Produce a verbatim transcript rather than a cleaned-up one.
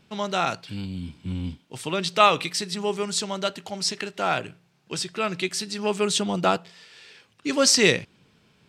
no mandato? Uhum. Ô fulano de tal, o que, que você desenvolveu no seu mandato e como secretário? Ô ciclano, o que, que você desenvolveu no seu mandato? E você?